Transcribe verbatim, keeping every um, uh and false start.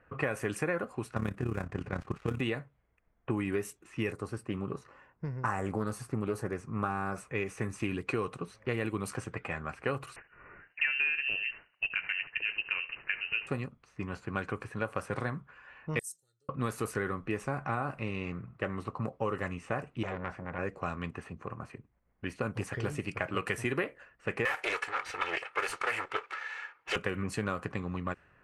Lo que hace el cerebro justamente durante el transcurso del día, tú vives ciertos estímulos. Ujú. A algunos estímulos eres más eh, sensible que otros y hay algunos que se te quedan más que otros. Sueño, si no estoy mal, creo que es en la fase R E M, Mm. es cuando nuestro cerebro empieza a, eh, llamémoslo como organizar y almacenar adecuadamente esa información. ¿Listo? Empieza a Ok, clasificar lo que perfecto. sirve, se queda y lo que no se me olvida. Por eso, por ejemplo, yo te he mencionado que tengo muy mal